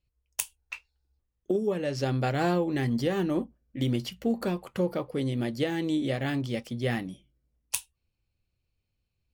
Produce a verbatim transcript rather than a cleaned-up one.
Ua la zambarau na njano limechipuka kutoka kwenye majani ya rangi ya kijani.